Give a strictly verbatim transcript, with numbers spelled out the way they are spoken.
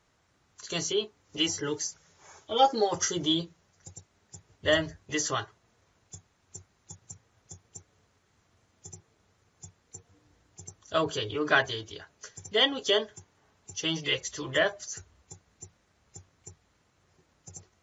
You can see this looks a lot more three D than this one. Okay, you got the idea. Then we can change the extrude depth